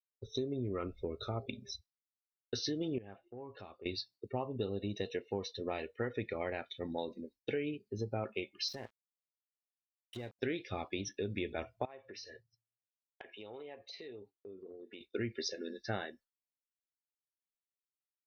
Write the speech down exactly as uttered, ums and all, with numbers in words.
assuming you run four copies. Assuming you have four copies, the probability that you're forced to ride a perfect guard after a mulligan of three is about eight percent. If you have three copies, it would be about five percent. If you only have two, it would only be three percent of the time.